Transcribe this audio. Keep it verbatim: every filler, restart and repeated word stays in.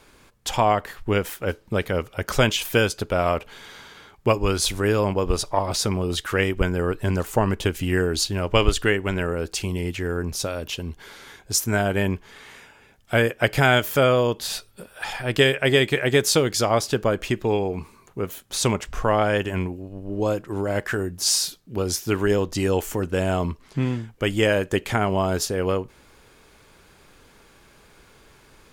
talk with a, like a, a clenched fist about what was real and what was awesome, what was great when they were in their formative years, you know, what was great when they were a teenager and such, and this and that. And I, I kind of felt, I get, I get, I get so exhausted by people with so much pride in what records was the real deal for them. Hmm. But yet they kind of want to say, well,